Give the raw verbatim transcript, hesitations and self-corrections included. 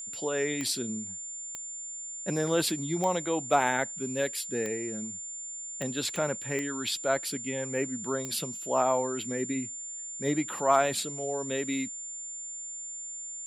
place. And and then listen, you want to go back the next day and and just kind of pay your respects again, maybe bring some flowers, maybe maybe cry some more, maybe